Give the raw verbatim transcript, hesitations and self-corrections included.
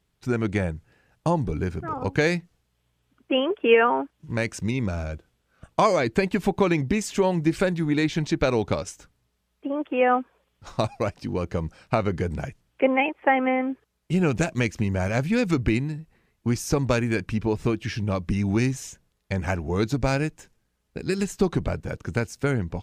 to them again. Unbelievable, oh. okay? Thank you. Makes me mad. All right, thank you for calling. Be strong, defend your relationship at all costs. Thank you. All right, you're welcome. Have a good night. Good night, Simon. You know, that makes me mad. Have you ever been with somebody that people thought you should not be with and had words about it? Let's talk about that, because that's very important.